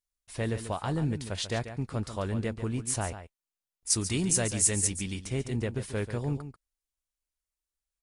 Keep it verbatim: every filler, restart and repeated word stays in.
Fälle vor allem mit verstärkten Kontrollen der Polizei. Zudem sei die Sensibilität in der Bevölkerung